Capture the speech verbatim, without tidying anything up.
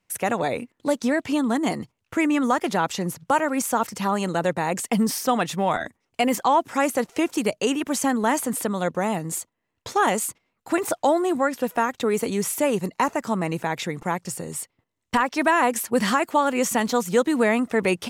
Getaway, like European linen, premium luggage options, buttery soft Italian leather bags, and so much more. And is all priced at fifty to eighty percent less than similar brands. Plus, Quince only works with factories that use safe and ethical manufacturing practices. Pack your bags with high-quality essentials you'll be wearing for vacation.